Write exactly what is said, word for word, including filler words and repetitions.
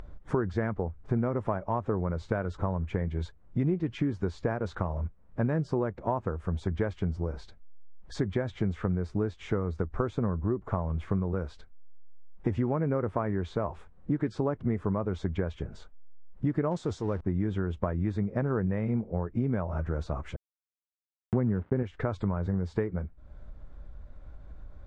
For example, to notify author when a status column changes, you need to choose the status column, and then select author from suggestions list. Suggestions from this list shows the person or group columns from the list. If you want to notify yourself, you could select me from other suggestions. You can also select the users by using enter a name or email address option. When you're finished customizing the statement,